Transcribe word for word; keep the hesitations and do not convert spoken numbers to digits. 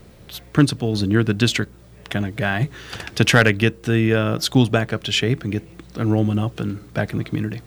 principals and you're the district kind of guy to try to get the uh, schools back up to shape and get enrollment up and back in the community.